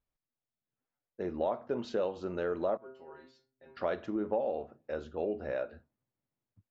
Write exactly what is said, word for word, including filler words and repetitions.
They locked themselves in their laboratories and tried to evolve as Gold had.